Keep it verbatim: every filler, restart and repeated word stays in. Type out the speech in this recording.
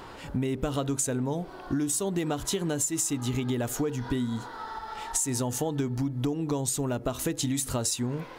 Mais paradoxalement, le sang des martyrs n'a cessé d'irriguer la foi du pays. Ces enfants de Boudong en sont la parfaite illustration.